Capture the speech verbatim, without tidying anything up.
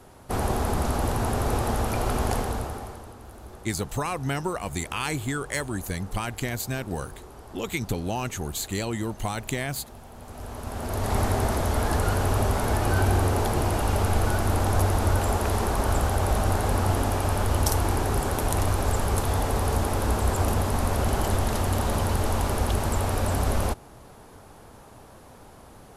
is a proud member of the I Hear Everything Podcast Network. Looking to launch or scale your podcast?